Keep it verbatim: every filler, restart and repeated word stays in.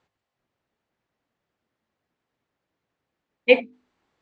เอ๊ะ